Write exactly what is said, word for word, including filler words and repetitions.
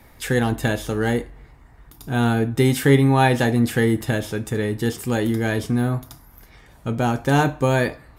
trade on Tesla, right? Uh, day trading wise, I didn't trade Tesla today, just to let you guys know about that. But